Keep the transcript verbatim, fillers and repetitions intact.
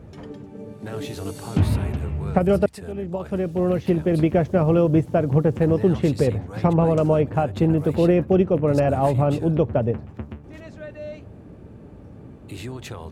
স্বাধীনতা ছেচল্লিশ বছরে পুরনো শিল্পের বিকাশ না হলেও বিস্তার ঘটেছে নতুন শিল্পের। সম্ভাবনাময় খাত চিহ্নিত করে পরিকল্পনা নেওয়ার আহ্বান উদ্যোক্তাদের।